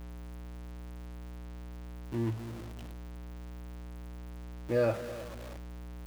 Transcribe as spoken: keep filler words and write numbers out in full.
Mhm. Ja.